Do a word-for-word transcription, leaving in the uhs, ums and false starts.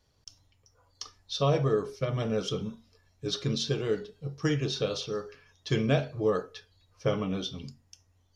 Cyberfeminism is considered a predecessor to networked feminism.